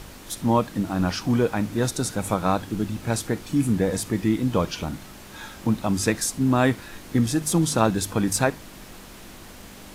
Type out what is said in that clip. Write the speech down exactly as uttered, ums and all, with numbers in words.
Selbstmord in einer Schule ein erstes Referat über die Perspektiven der S P D in Deutschland. Und am sechsten Mai im Sitzungssaal des Polizei